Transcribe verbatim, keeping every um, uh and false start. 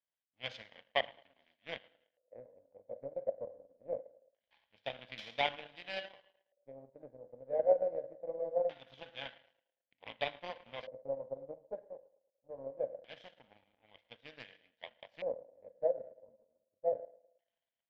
no es el reparto de dinero, es la interpretación de catorce mil millones. Me están diciendo, dame el dinero, que utilice lo que me dé la gana y a ti te lo voy a dar en diecisiete años. Por lo tanto, los que estamos haciendo un texto no lo llevan. Eso como una especie de incantación, ya está,